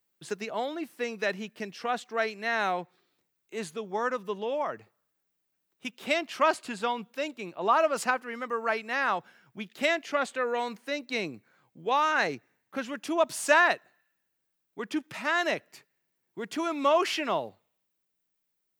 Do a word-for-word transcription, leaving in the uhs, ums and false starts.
that the only thing that he can trust right now is the word of the Lord. He can't trust his own thinking. A lot of us have to remember right now, we can't trust our own thinking. Why? Because we're too upset. We're too panicked. We're too emotional.